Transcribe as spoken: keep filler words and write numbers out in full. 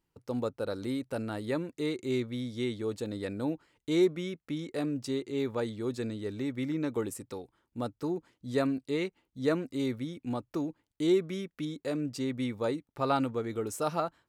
ಹತ್ತೊಂಬತ್ತರಲ್ಲಿ ತನ್ನ ಎಂಎಎವಿಎ ಯೋಜನೆಯನ್ನು ಎಬಿ ಪಿಎಂಜೆಎವೈ ಯೋಜನೆಯಲ್ಲಿ ವಿಲೀನಗೊಳಿಸಿತು ಮತ್ತು ಎಂಎ, ಎಂಎವಿ ಮತ್ತು ಎಬಿ ಪಿಎಂಜೆಬಿವೈ ಫಲಾನುಭವಿಗಳು ಸಹ